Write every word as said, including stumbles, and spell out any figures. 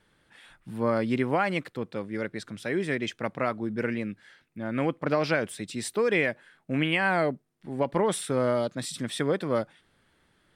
в Ереване, кто-то в Европейском Союзе, речь про Прагу и Берлин. Но вот продолжаются эти истории. У меня вопрос относительно всего этого.